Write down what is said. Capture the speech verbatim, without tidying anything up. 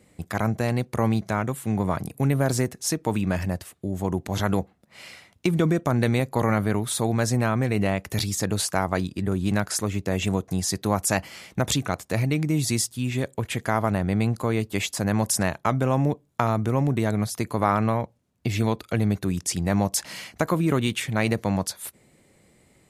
karantény promítá do fungování univerzit, si povíme hned v úvodu pořadu. I v době pandemie koronaviru jsou mezi námi lidé, kteří se dostávají i do jinak složité životní situace. Například tehdy, když zjistí, že očekávané miminko je těžce nemocné a bylo mu, a bylo mu diagnostikováno život limitující nemoc. Takový rodič najde pomoc v